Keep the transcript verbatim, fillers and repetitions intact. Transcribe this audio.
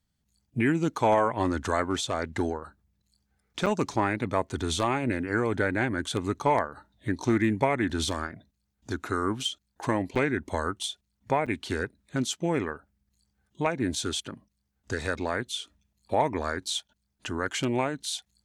Near the car on the driver's side door. Tell the client about the design and aerodynamics of the car, including body design, the curves, chrome-plated parts, body kit, and spoiler, lighting system, the headlights, fog lights, direction lights,